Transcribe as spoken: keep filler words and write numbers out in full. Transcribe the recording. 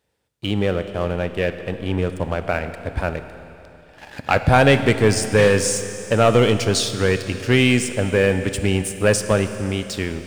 email account and I get an email from my bank, I panic. I panic because there's another interest rate increase, and then which means less money for me to